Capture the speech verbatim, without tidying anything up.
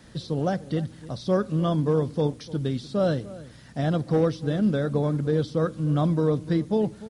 selected a certain number of folks to be saved. And of course then there are going to be a certain number of people